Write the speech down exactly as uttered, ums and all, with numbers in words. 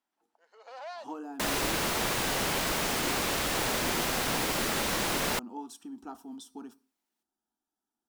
Hola. On all streaming platforms, Spotify.